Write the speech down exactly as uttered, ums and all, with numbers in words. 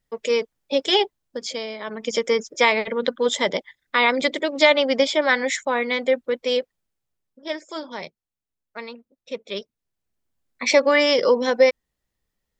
ওকে থেকে হচ্ছে আমাকে যাতে জায়গাটার মতো পৌঁছায় দেয়। আর আমি যতটুকু জানি বিদেশের মানুষ ফরেনারদের প্রতি হেল্পফুল হয় অনেক ক্ষেত্রেই। আশা করি ওভাবে